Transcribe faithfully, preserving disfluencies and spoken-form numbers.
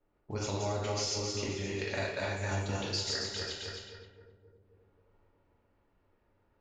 with a large office located at Agnaldo district.